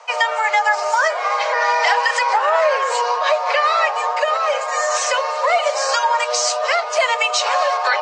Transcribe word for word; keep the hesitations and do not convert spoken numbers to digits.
them for another month. That's a surprise. Oh my God, you guys, this is so great. It's so unexpected. I mean, Chandler's birthday.